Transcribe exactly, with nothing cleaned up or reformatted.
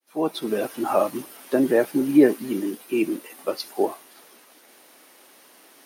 vorzuwerfen haben, dann werfen wir ihnen eben etwas vor.